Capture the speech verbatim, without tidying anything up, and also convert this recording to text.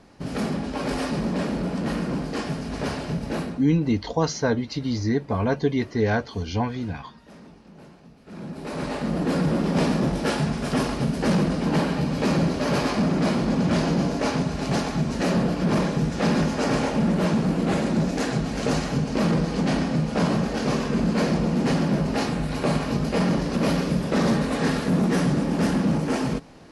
Une des trois salles utilisées par l'Atelier-Théâtre Jean Vilar.